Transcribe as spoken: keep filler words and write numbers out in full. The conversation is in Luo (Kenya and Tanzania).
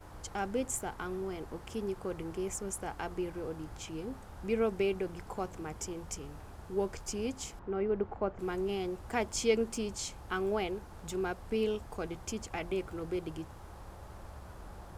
Tich Abich saa ang'wen okinyi kod Ngeso saa abiriyo odiechieng' biro bedo gi koth matin tin. Wuok tich noyud koth mang'eny ka chieng' tich ang'wen, jumapil kod tich adek nobed gi